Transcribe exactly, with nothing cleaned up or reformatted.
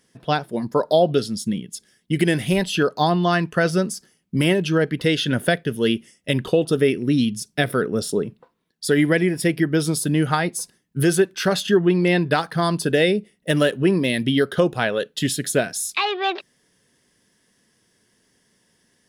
platform for all business needs. You can enhance your online presence, manage your reputation effectively, and cultivate leads effortlessly. So are you ready to take your business to new heights? Visit trust your wingman dot com today and let Wingman be your co-pilot to success.